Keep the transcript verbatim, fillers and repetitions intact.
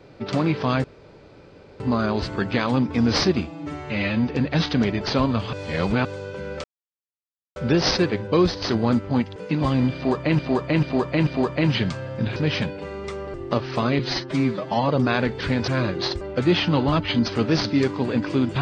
twenty-five miles per gallon in the city, and an estimated on the highway. This Civic boasts a one point inline four N four N four N four engine and transmission. A five-speed automatic trans has. Additional options for this vehicle include